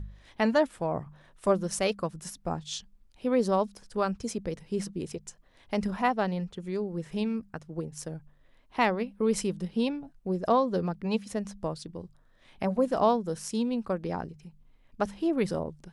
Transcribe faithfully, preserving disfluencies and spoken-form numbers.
and therefore, for the sake of dispatch, he resolved to anticipate his visit and to have an interview with him at Windsor. Harry received him with all the magnificence possible, and with all the seeming cordiality, but he resolved